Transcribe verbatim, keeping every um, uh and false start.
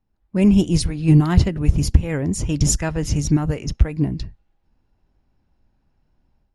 When he is reunited with his parents, he discovers his mother is pregnant.